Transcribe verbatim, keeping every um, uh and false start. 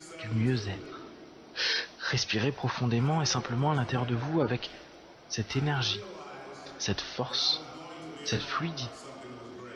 du mieux-être. Respirez profondément et simplement à l'intérieur de vous avec cette énergie, cette force, cette fluidité